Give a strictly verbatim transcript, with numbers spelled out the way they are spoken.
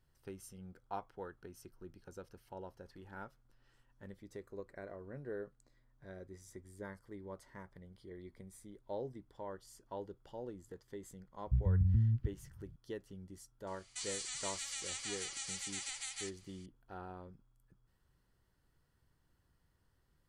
facing upward basically because of the fall off that we have. And if you take a look at our render, uh, this is exactly what's happening here. You can see all the parts, all the polys that facing upward basically getting this dark dust uh, here. You can see there's the um,